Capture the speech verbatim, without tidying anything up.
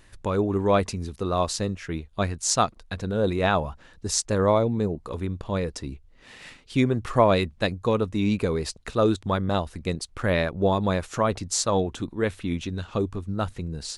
By all the writings of the last century, I had sucked at an early hour the sterile milk of impiety. Human pride, that god of the egoist, closed my mouth against prayer, while my affrighted soul took refuge in the hope of nothingness.